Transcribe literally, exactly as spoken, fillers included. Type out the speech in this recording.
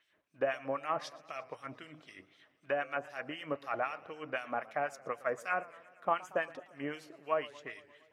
د موناش په پوهنتون کې د مذهبي مطالعاتو د مرکز پروفیسر کانسټنټ میوز وایي چې